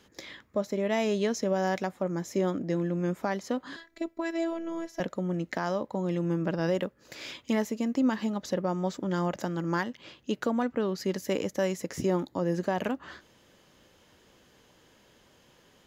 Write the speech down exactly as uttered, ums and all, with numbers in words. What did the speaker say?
Posterior a ello se va a dar la formación de un lumen falso que puede o no estar comunicado con el lumen verdadero. En la siguiente imagen observamos una aorta normal y cómo al producirse esta disección o desgarro